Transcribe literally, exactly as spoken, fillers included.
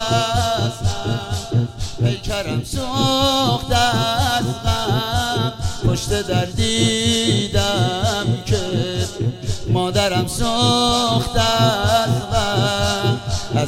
پیکرم سوخت از غم، پشت در دیدم که مادرم سوخت از غم.